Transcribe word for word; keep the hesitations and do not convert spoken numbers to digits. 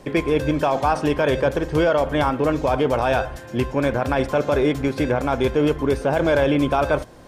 एक दिन का अवकाश लेकर एकत्रित हुए और अपने आंदोलन को आगे बढ़ाया। लिप्को ने धरना स्थल पर एक दिवसीय धरना देते हुए पूरे शहर में रैली निकालकर